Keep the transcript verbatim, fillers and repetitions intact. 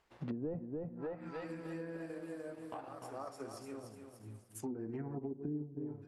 Dizer? Dizer? Dizer? Lá, sozinho, fuleirinho, eu botei um